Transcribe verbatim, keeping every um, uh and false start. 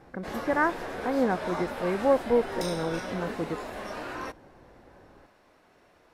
компьютера, они находят свои workbooks, они находят